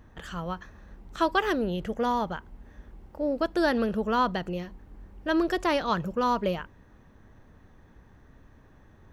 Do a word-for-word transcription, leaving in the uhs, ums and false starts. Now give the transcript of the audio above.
เขาอะเขาก็ทำอย่างนี้ทุกรอบอะกูก็เตือนมึงทุกรอบแบบเนี้ยแล้วมึงก็ใจอ่อนทุกรอบเลยอะ